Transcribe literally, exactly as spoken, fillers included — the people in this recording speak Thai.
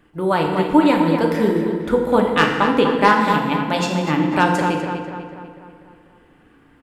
ด้วยและผู้อย่างหนึ่งก็คือทุกคนอาจต้องติดร่างแหไม่เช่นนั้นเราจะติด